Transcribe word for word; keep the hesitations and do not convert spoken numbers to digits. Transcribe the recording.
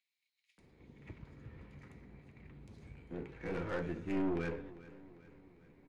It's kind of hard to do with